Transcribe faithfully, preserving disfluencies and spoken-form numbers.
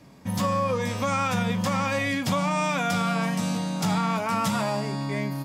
Foi, vai, vai, vai.